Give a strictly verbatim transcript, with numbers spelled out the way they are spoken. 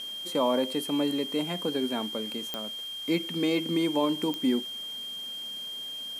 इसे और अच्छे समझ लेते हैं कुछ एग्जाम्पल के साथ। It made me want to puke.